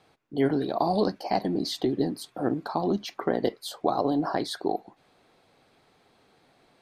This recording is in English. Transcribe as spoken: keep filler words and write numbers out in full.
Nearly all Academy students earn college credits while in high school.